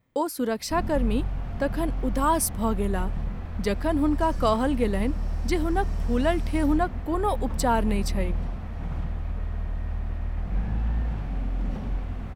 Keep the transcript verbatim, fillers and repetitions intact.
ओ सुरक्षाकर्मी तखन उदास भऽ गेलाह जखन हुनका कहल गेलनि जे हुनक फूलल ठेहुनक कोनो उपचार नहि छैक।